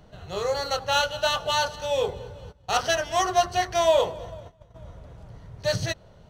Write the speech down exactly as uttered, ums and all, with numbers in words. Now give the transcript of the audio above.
نورونو له تاسو دا خواست کوو اخر موږ به څه کوو